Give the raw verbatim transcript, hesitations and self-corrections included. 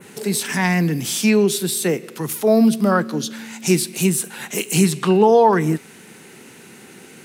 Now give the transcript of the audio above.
his hand and heals the sick, performs miracles. His, his, his glory